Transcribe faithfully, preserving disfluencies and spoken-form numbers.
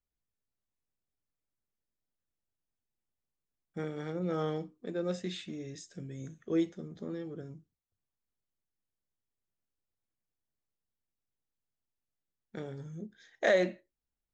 Aham, não, ainda não assisti esse também. Ou então, não tô lembrando. Aham. É,